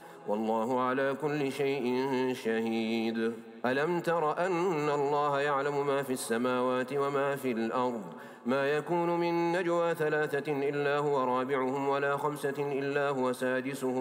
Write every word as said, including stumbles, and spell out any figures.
والله على كل شيء شهيد. ألم تر أن الله يعلم ما في السماوات وما في الأرض ما يكون من نجوى ثلاثة إلا هو رابعهم ولا خمسة إلا هو سادسهم